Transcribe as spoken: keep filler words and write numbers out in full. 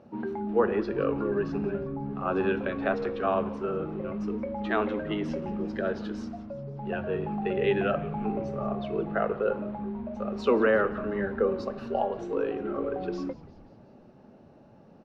Four days ago, more recently. Uh, they did a fantastic job. It's a, you know, it's a challenging piece, and those guys just, yeah, they, they ate it up. I was, uh, I was really proud of it. It's uh, so rare a premiere goes like flawlessly, you know, it just,